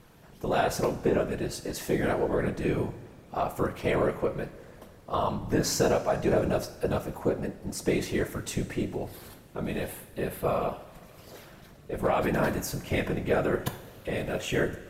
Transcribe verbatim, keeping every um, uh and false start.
the last little bit of it is, is figuring out what we're going to do uh, for camera equipment. Um, this setup, I do have enough enough equipment and space here for two people. I mean, if if uh, if Robbie and I did some camping together and uh, shared